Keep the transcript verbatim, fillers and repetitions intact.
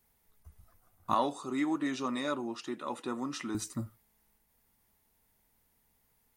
Auch Rio de Janeiro steht auf der Wunschliste.